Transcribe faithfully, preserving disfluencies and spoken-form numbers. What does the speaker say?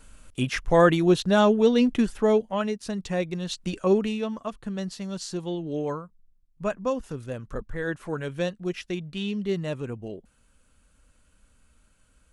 Each party was now willing to throw on its antagonist the odium of commencing a civil war, but both of them prepared for an event which they deemed inevitable.